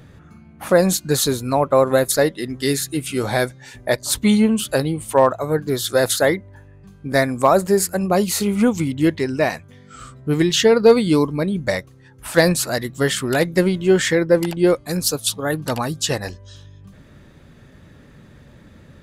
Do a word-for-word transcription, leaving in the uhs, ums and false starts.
Friends, this is not our website. In case if you have experienced any fraud over this website, then watch this unbiased review video till then. We will share the your money back. Friends, I request you like the video, share the video and subscribe to my channel.